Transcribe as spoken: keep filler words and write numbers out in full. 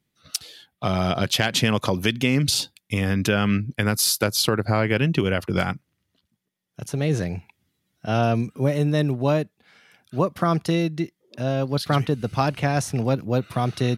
uh, a chat channel called Vid Games, and um, and that's that's sort of how I got into it after that. That's amazing. Um, and then what what prompted uh, what prompted the podcast, and what what prompted